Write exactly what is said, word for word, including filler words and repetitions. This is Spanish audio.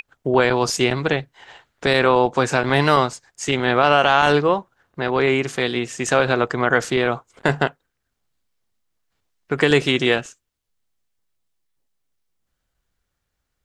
huevo siempre, pero pues al menos si me va a dar algo, me voy a ir feliz, si sabes a lo que me refiero. ¿Tú qué elegirías?